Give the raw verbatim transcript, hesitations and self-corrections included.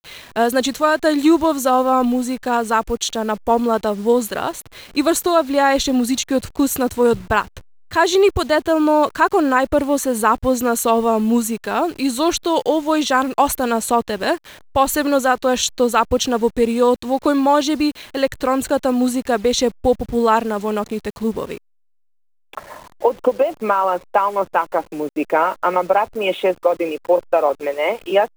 Значи, твојата љубов за оваа музика започна на помлада возраст и врз тоа влијаеше музичкиот вкус на твојот брат. Кажи ни подетално како најпрво се запозна со оваа музика и зошто овој жанр остана со тебе, посебно затоа што започна во период во кој можеби електронската музика беше попопуларна во ноќните клубови. Од кога бев мала, стално сакав музика, ама брат ми е шест години постар од мене и јас